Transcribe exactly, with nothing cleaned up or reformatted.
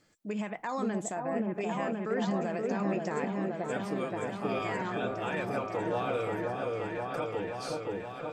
We have elements we have of elements, it. We have versions of it, don't we, Doc? Absolutely. Uh, yeah. I have helped a lot of, a lot of couples.